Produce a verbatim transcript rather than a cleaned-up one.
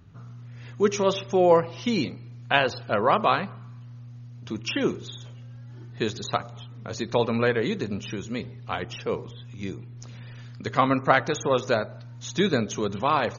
which was for him, as a rabbi, to choose his disciples. As he told them later, you didn't choose me, I chose you. The common practice was that students would vie